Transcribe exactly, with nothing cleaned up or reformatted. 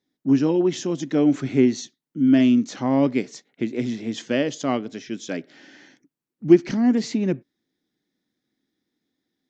was always sort of going for his main target, his, his, his first target, I should say. We've kind of seen a